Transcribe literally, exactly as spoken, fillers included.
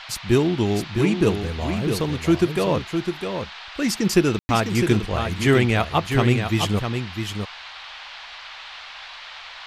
build or rebuild their lives on the truth of God. Truth of God. Please consider the part you can play during our upcoming Vision.